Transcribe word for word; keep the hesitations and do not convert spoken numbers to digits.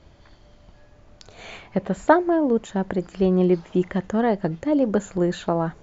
это самое лучшее определение любви которое когда либо слышала